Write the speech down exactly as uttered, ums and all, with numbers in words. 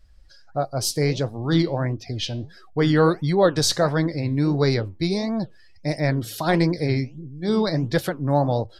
a, a stage of reorientation where you're you are discovering a new way of being and, and finding a new and different normal